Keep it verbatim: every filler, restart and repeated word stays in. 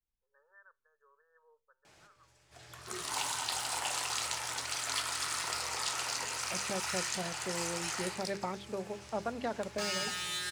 अच्छा अच्छा अच्छा, तो ये सारे पांच लोगों अपन क्या करते हैं भाई?